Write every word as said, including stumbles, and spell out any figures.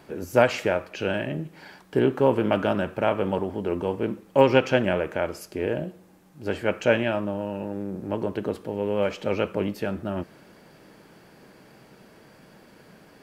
zaświadczeń, tylko wymagane prawem o ruchu drogowym orzeczenia lekarskie. Zaświadczenia no, mogą tylko spowodować to, że policjant nam